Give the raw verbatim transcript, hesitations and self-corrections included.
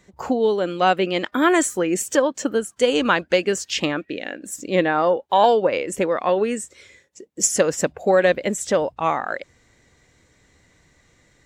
cool and loving, and honestly, still to this day, my biggest champions, you know, always. They were always so supportive and still are.